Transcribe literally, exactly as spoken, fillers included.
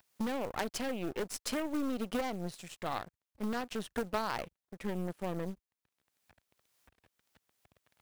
No, I tell you, it's till we meet again, Mister Starr, and not just goodbye, returned the foreman.